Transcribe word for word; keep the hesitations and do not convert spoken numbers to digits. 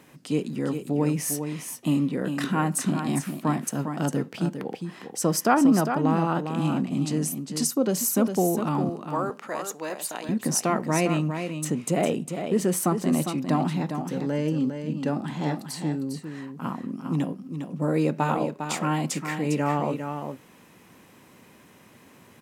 get your get voice, your voice and your and content, your content in front, in front of, other, of people. other people. So starting, so starting a, blog a blog and, and just, and just just with a just simple, with a simple um, WordPress website, you can start, you can writing, start writing today. today. This is something this is that you don't have to delay, and you don't have to, um, you know, you know, worry about, worry about trying to create all.